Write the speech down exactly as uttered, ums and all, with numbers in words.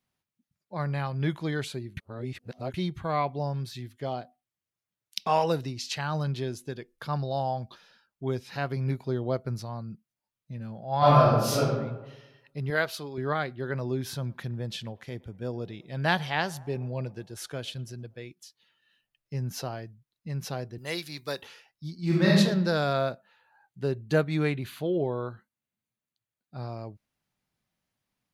are now nuclear. So you've got I P problems. You've got all of these challenges that come along with having nuclear weapons on, you know, on a submarine. And you're absolutely right. You're going to lose some conventional capability. And that has been one of the discussions and debates inside inside the Navy. But you mentioned the the W eighty-four uh,